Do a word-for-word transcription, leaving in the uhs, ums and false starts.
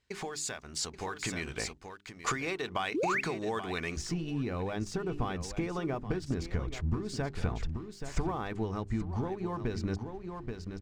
twenty-four seven Support Community. Created by Inc award-winning C E O and certified scaling up business coach Bruce Eckfeldt, Thrive will help you grow your business.